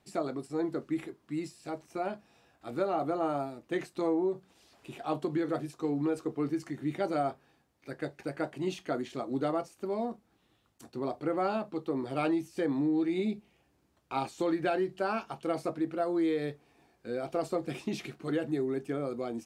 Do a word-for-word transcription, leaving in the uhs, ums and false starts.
lebo sa mi to písať sa a veľa, veľa textov, takých autobiograficko-umelecko-politických vychádza, taká, taká knižka vyšla Udavactvo, to bola prvá, potom Hranice, múry a Solidarita a teraz sa pripravuje, a teraz som v tej knižke poriadne uletel, lebo ani